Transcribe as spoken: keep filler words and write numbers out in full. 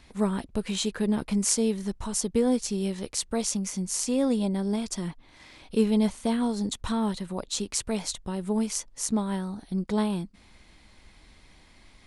write because she could not conceive the possibility of expressing sincerely in a letter even a thousandth part of what she expressed by voice, smile, and glance.